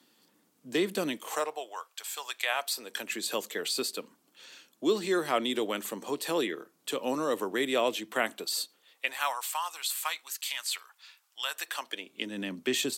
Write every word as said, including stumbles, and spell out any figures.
They've done incredible work to fill the gaps in the country's healthcare system. We'll hear how Nita went from hotelier to owner of a radiology practice, and how her father's fight with cancer led the company in an ambitious